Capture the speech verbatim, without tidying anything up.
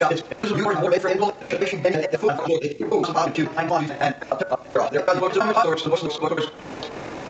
It's more more favorable information than the food. It moves about to find one and there are the stores, the stores,